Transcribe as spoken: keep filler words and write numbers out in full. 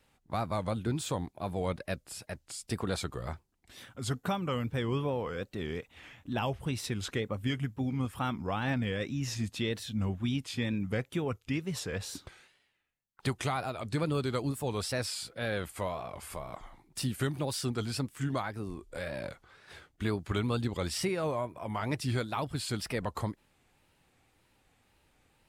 var, var, var lønsom, og hvor at, at det kunne lade sig gøre. Og så kom der jo en periode, hvor at, øh, lavprisselskaber virkelig boomede frem. Ryanair, EasyJet, Norwegian. Hvad gjorde det ved S A S? Det er jo klart, og det var noget af det, der udfordrede S A S øh, for, for ti til femten år siden, da ligesom flymarkedet øh, blev på den måde liberaliseret, og, og mange af de her lavprisselskaber kom